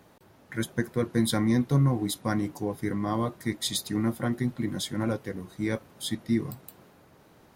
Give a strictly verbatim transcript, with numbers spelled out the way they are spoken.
Respecto al pensamiento novohispánico, afirmaba que existía una franca inclinación a la teología positiva.